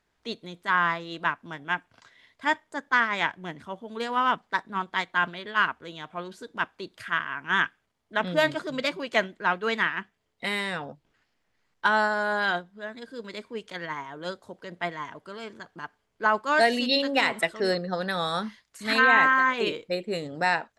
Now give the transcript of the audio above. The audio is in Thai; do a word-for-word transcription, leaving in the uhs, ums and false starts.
ติดในใจแบบเหมือนแบบถ้าจะตายอ่ะเหมือนเขาคงเรียกว่าแบบตะนอนตายตามไม่หลับอะไรเงี้ยเพราะรู้สึกแบบติดค้างอ่ะแล้วอืเพื่อนก็คือไม่ได้มคุยกันเราด้วยนะอ้าวเออเพื่อนก็คือไม่ได้คุยกันแล้วเลิกคบกันไปแล้วก็เลยแบบเราก็ก็คิดยิ่งจะคือยากจะคืนเขา นเขาเนาะใชไม่อยากจะ่ ติดไปถึงแบบ